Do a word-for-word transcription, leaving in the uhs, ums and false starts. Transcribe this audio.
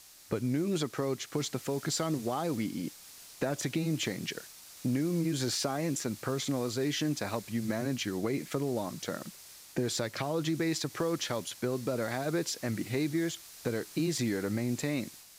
But New's approach pushed the focus on why we eat. That's a game changer. Noom uses science and personalization to help you manage your weight for the long term. Their psychology-based approach helps build better habits and behaviors that are easier to maintain.